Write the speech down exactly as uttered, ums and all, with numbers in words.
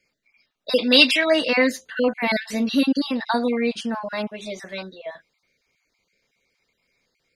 It majorly airs programs in Hindi and other regional languages of India.